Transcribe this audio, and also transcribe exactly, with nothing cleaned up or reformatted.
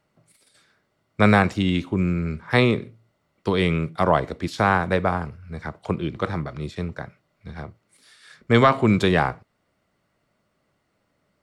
นานๆทีคุณให้ตัวเองอร่อยกับพิซซ่าได้บ้างนะครับคนอื่นก็ทำแบบนี้เช่นกันนะครับไม่ว่าคุณจะอยาก